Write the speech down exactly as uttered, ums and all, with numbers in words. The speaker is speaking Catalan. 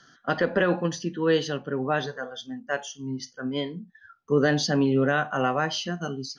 Aquest preu constitueix el preu base de l'esmentat subministrament, podent-se millorar a la baixa del licitador.